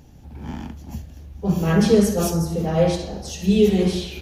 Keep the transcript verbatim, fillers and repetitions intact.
Und manches, was uns vielleicht als schwierig